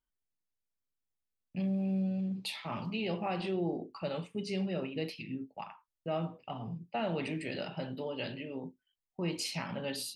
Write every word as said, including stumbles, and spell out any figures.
嗯，场地的话，就可能附近会有一个体育馆，然后嗯，但我就觉得很多人就会抢那个